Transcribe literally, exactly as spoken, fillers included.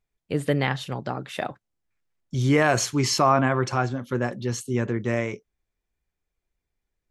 is the National Dog Show. Yes, we saw an advertisement for that just the other day.